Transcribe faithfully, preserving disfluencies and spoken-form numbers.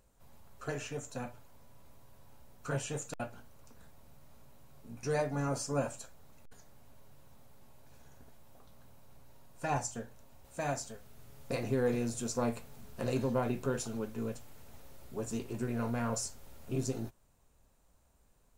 press shift up, press shift up, drag mouse left, faster, faster, and here it is just like an able-bodied person would do it with the Arduino mouse using